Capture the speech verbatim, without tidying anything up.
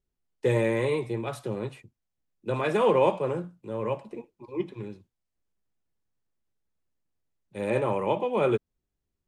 Tem, tem bastante. Ainda mais na Europa, né? Na Europa tem muito mesmo. É, na Europa, olha.